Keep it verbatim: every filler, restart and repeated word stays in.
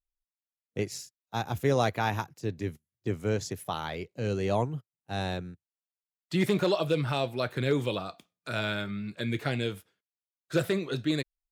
It's I, I feel like I had to div- diversify early on. Um, Do you think a lot of them have like an overlap? Um, and the kind of, because I think as being a